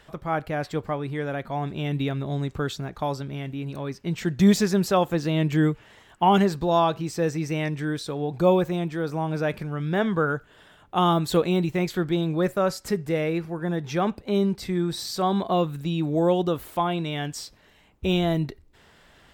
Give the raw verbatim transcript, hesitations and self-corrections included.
The podcast, you'll probably hear that I call him Andy. I'm the only person that calls him Andy, and he always introduces himself as Andrew. On his blog, he says he's Andrew, so we'll go with Andrew as long as I can remember. Um, so, Andy, thanks for being with us today. We're going to jump into some of the world of finance, and